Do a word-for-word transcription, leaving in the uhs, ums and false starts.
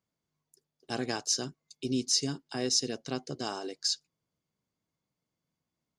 La ragazza inizia a essere attratta da Alex.